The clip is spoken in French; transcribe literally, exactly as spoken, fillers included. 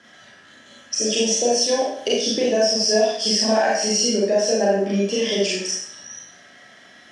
C'est une station équipée d'ascenseurs qui sera accessible aux personnes à mobilité réduite.